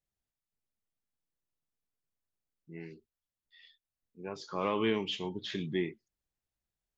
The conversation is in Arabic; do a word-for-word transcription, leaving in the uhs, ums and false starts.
مم. جهاز كهربي ومش موجود في البيت.